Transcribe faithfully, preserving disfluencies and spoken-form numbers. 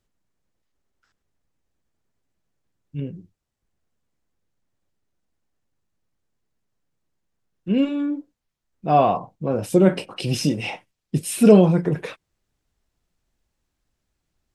うん。うーん。ああ、まだそれは結構厳しいね。いつすらもなくなるか。